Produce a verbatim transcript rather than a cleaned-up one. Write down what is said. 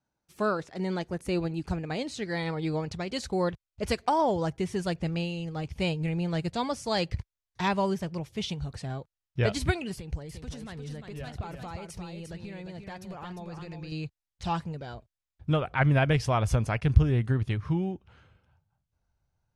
first. And then like, let's say when you come to my Instagram or you go into my Discord, it's like, oh, like this is like the main like thing. You know what I mean? Like it's almost like I have all these like little fishing hooks out. Yeah. That just bring you to the same place, same which place, is my music. It's yeah. my Spotify. Yeah. It's me. Like, you know what I mean? Like that's what I'm always going to be talking about. No, I mean, that makes a lot of sense. I completely agree with you. Who,